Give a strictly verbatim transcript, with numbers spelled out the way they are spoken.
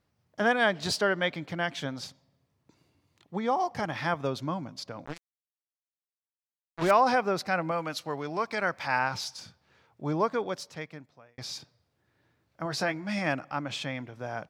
And then I just started making connections. We all kind of have those moments, don't we? We all have those kind of moments where we look at our past, we look at what's taken place, and we're saying, man, I'm ashamed of that.